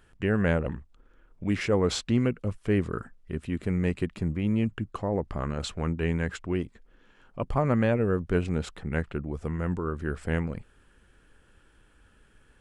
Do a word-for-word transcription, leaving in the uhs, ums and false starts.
Dear Madam, we shall esteem it a favor if you can make it convenient to call upon us one day next week, upon a matter of business connected with a member of your family.